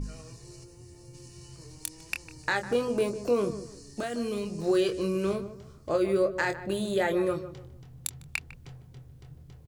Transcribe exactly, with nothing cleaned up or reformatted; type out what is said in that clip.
Agbengbenkun kpenu boe nnu oyo akpi yanyo.